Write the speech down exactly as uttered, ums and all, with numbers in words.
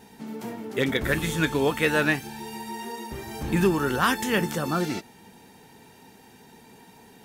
எங்க கண்டிஷனுக்கு ஓகே தானே? இது ஒரு லாட்டரி அடிச்ச மாதிரி.